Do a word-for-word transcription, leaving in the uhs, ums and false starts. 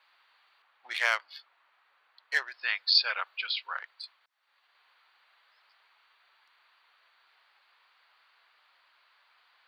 we have everything set up just right.